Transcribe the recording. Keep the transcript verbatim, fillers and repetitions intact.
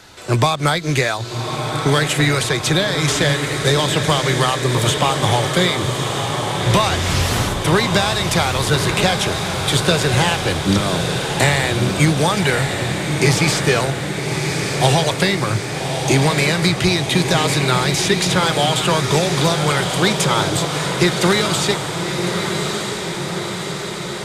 And Bob Nightingale, who writes for U S A Today, said they also probably robbed him of a spot in the Hall of Fame. But three batting titles as a catcher just doesn't happen. No. And you wonder, is he still a Hall of Famer? He won the M V P in two thousand nine, six-time All-Star, Gold Glove winner three times, hit three oh six